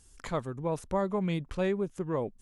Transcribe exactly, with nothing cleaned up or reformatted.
covered while Spargo made play with the rope.